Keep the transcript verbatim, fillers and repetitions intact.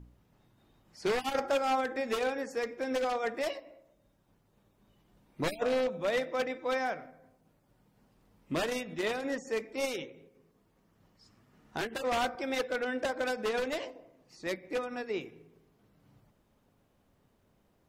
సువార్త కాబట్టి, దేవుని శక్తి ఉంది కాబట్టి వారు భయపడిపోయారు. మరి దేవుని శక్తి అంటే వాక్యం ఎక్కడుంటే అక్కడ దేవుని శక్తి ఉన్నది.